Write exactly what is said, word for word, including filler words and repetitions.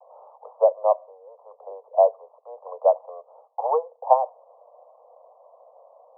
We're setting up the YouTube page as we speak, and we got some great patches.